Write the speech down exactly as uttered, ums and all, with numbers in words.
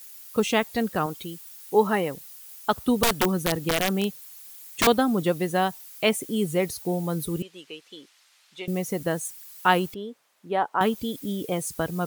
कोशैक्टन county, Ohio. अक्टूबर दो हज़ार ग्यारह में चौदह मुजव्वज़ा एस ई ज़ेड्स को मंजूरी दी गई थी, जिनमें से दस आई टी या आई टी ई एस पर